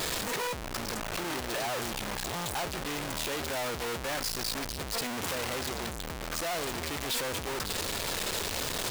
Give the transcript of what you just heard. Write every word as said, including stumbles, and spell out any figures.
completely outrageous. After being straight power, they advanced to Sweet sixteen to play Hazelton. Sadly, the Creepers fell short.